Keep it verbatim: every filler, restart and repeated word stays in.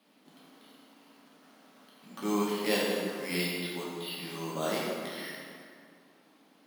Go ahead and create what you like.